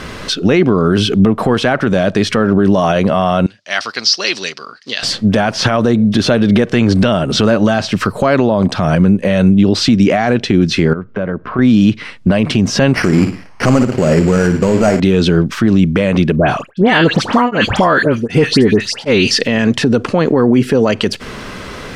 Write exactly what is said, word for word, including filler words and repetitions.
laborers. But of course, after that, they started relying on African slave labor. Yes. That's how they decided to get things done. So that lasted for quite a long time. And, and you'll see the attitudes here that are pre-nineteenth century come into play where those ideas are freely bandied about. Yeah, and it's a prominent part of the history of this case, and to the point where we feel like it's